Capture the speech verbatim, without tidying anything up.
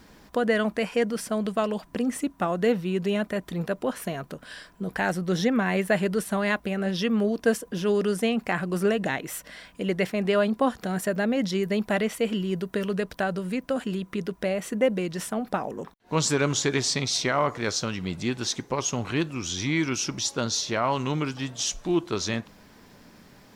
poderão ter redução do valor principal devido em até trinta por cento. No caso dos demais, a redução é apenas de multas, juros e encargos legais. Ele defendeu a importância da medida em parecer lido pelo deputado Vitor Lippe, do P S D B de São Paulo. Consideramos ser essencial a criação de medidas que possam reduzir o substancial número de disputas entre